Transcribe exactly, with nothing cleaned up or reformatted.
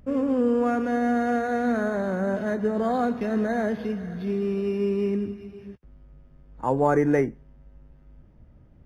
وما أدراك ما سجين. அவ்வாறில்லை,